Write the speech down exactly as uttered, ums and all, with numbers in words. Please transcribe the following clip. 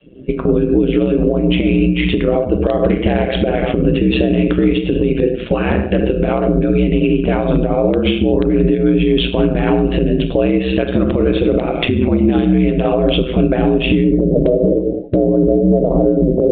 it was, was really one change to drop the property tax back from the two cent increase to leave it flat. That's about a million eighty thousand dollars. What we're going to do is use fund balance in its place. That's going to put us at about two point nine million dollars of fund balance use.